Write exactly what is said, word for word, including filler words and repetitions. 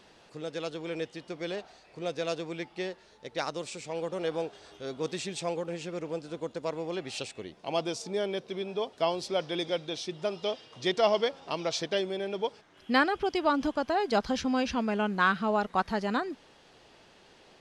খুলনা জেলা যুবলীগের নেতৃত্ব পেলে খুলনা জেলা যুবলীগকে একটি আদর্শ সংগঠন এবং গতিশীল সংগঠন হিসেবে রূপান্তরিত করতে পারবো বলে বিশ্বাস করি। আমাদের সিনিয়র নেতৃবৃন্দ, কাউন্সিলর, ডেলিগেটদের সিদ্ধান্ত যেটা হবে আমরা সেটাই মেনে নেব। নানা প্রতিবন্ধকতায় যথাসময়ে সম্মেলন না হওয়ার কথা জানান